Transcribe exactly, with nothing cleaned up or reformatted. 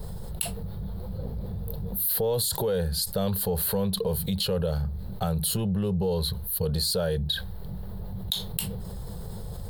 Four square stand for front of each other and two blue balls for the side.